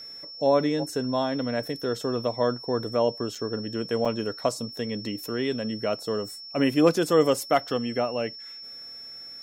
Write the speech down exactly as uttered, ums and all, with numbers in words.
audience in mind? I mean, I think there are sort of the hardcore developers who are going to be doing, they want to do their custom thing in D three. And then you've got sort of, I mean, if you looked at sort of a spectrum, you've got like